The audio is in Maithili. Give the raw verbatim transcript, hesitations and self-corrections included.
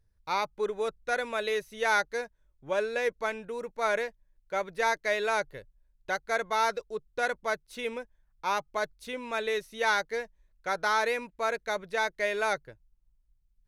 आ पूर्वोत्तर मलेशियाक वल्लैपण्डुर पर कब्जा कयलक, तकर बाद उत्तर पच्छिम आ पच्छिम मलेशियाक कदारेम पर कब्जा कयलक।